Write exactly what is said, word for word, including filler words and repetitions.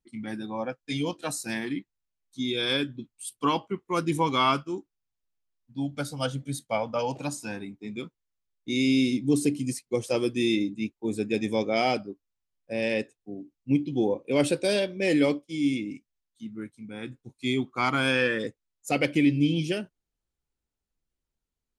Breaking Bad agora, tem outra série que é do próprio pro advogado do personagem principal da outra série, entendeu? E você que disse que gostava de, de coisa de advogado, é tipo, muito boa. Eu acho até melhor que, que Breaking Bad, porque o cara é, sabe aquele ninja?